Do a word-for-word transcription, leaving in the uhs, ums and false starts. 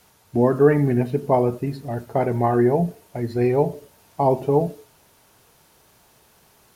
Bordering municipalities are Cademario, Iseo, Alto.